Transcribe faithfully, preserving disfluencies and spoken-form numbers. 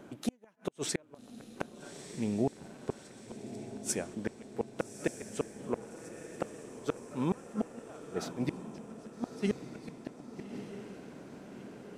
¿Y qué gasto social va a afectar? Ninguna. De lo importante son los más vulnerables.